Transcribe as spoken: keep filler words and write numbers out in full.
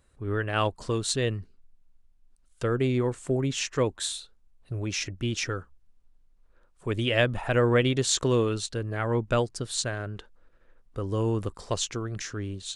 We were now close in. Thirty or forty strokes, and we should beach her. For the ebb had already disclosed a narrow belt of sand below the clustering trees.